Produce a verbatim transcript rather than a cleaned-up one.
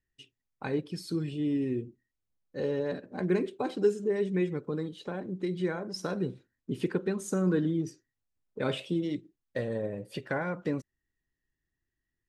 Aí que surge é, a grande parte das ideias mesmo, é quando a gente está entediado, sabe? E fica pensando ali. Eu acho que é, ficar